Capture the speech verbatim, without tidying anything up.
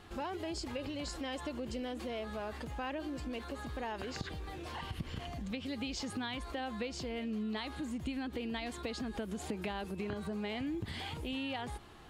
Това беше две хиляди и шестнадесета година за Ева. Каква равносметка си правиш? две хиляди и шестнадесета беше най-позитивната и най-успешната до сега година за мен и аз